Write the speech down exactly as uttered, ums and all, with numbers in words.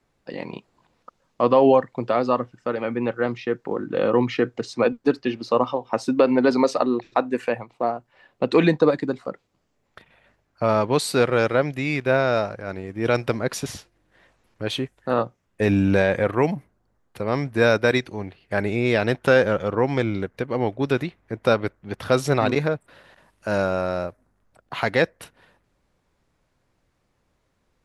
يعني ادور، كنت عايز اعرف الفرق ما بين الرام شيب والروم شيب، بس ما قدرتش بصراحة، وحسيت بقى ان لازم اسأل حد فاهم. فما تقول لي انت بقى كده الفرق. آه بص، الر- الرام دي ده يعني دي راندوم اكسس. ماشي. اه. ال- الروم تمام، ده ده ريد اونلي. يعني ايه؟ يعني انت الروم اللي بتبقى موجودة دي انت بت- بتخزن مم. عليها آه حاجات